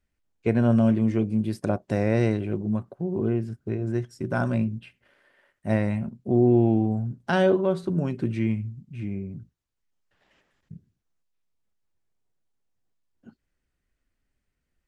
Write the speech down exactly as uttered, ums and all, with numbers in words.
Querendo ou não, ali um joguinho de estratégia, alguma coisa, você exercita a mente. É, o... Ah, eu gosto muito de, de...